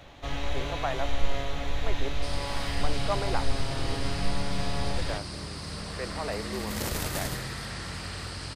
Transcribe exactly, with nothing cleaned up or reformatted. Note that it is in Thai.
กินเข้าไปแล้วไม่ติดมันก็ไม่หลับก็จะเป็นเพราะอะไรไม่รู้เข้าใจ